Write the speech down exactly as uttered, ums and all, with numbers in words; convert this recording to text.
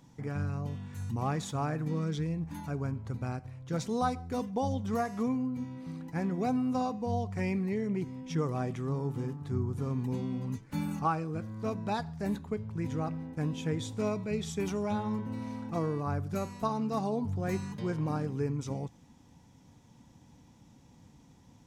Gal, my side was in, I went to bat just like a bold dragoon, and when the ball came near me, sure I drove it to the moon. I let the bat then quickly drop, then chased the bases round, arrived upon the home plate with my limbs all